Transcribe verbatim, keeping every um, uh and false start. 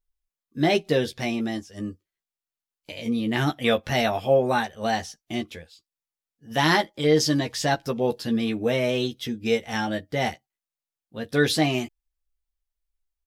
make those payments and, and you know, you'll pay a whole lot less interest. That isn't acceptable to me way to get out of debt. What they're saying,